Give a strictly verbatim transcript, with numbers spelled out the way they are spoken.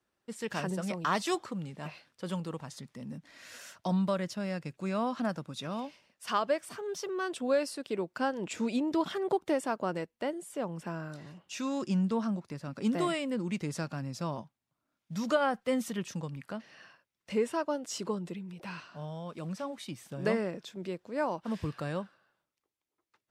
했을 가능성이, 가능성이 아주 큽니다. 네. 저 정도로 봤을 때는. 엄벌에 처해야겠고요. 하나 더 보죠. 사백삼십만 조회수 기록한 주 인도 한국 대사관의 댄스 영상. 주 인도 한국 대사관. 그러니까 인도에 네. 있는 우리 대사관에서 누가 댄스를 춘 겁니까? 대사관 직원들입니다. 어, 영상 혹시 있어요? 네, 준비했고요. 한번 볼까요?